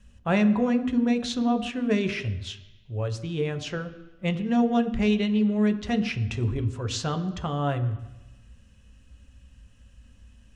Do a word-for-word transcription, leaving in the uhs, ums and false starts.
"I am going to make some observations," was the answer, and no one paid any more attention to him for some time.